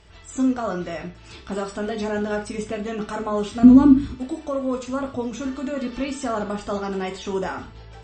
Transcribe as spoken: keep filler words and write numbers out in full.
сын калынды. Казакстанда жарандык активисттердин кармалышынан улам укук коргоочулар коңшу өлкөдө репрессиялар башталганын айтышууда.